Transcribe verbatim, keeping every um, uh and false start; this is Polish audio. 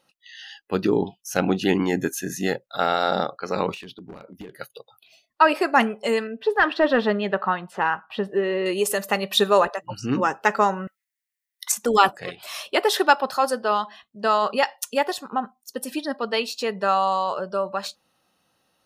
podjął samodzielnie decyzję, a okazało się, że to była wielka wtopa. Oj, chyba, ym, przyznam szczerze, że nie do końca przy, y, jestem w stanie przywołać taką, mhm. sytua- taką sytuację. Okay. Ja też chyba podchodzę do, do ja, ja też mam specyficzne podejście do, do właśnie